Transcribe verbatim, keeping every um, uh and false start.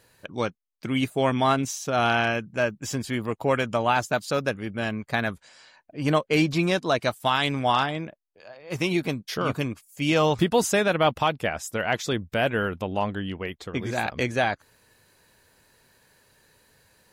what, three, four months uh, that since we've recorded the last episode that we've been kind of, you know, aging it like a fine wine. I think you can sure. you can feel... People say that about podcasts. They're actually better the longer you wait to release exact, them. Exactly.